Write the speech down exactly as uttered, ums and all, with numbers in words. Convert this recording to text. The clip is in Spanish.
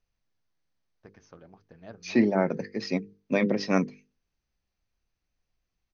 de que solemos tener, Sí, ¿no? la verdad es que sí, muy impresionante.